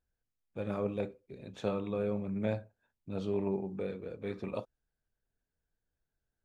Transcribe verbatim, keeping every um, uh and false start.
فأنا هقول لك إن شاء الله يوما ما نزور ب- ب- بيت الأقصى.